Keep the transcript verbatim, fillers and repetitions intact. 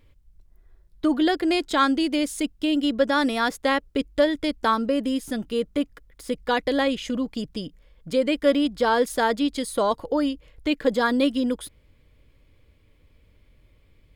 तुगलक ने चांदी दे सिक्कें गी बधाने आस्तै पित्तल ते तांबे दी संकेतिक सिक्का ढलाई शुरू कीती, जेह्‌दे करी जालसाजी च सौख होई ते खजाने गी नुकसान